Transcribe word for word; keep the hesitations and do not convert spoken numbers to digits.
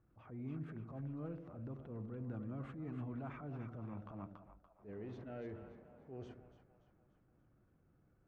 محيين في الكومنولث الدكتور بريندا ميرفي أنه لا حاجة للقلق. There is no force